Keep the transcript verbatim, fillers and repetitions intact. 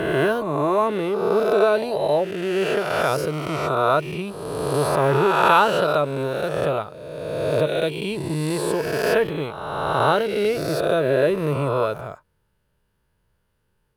में पुर्तगाली औपनिवेशिक शासन की शुरुआत हुई वो साढ़े चार शताब्दियों तक चला, जब तक कि उन्नीस सौ इकसठ में भारत में इसका विलय नहीं हुआ था।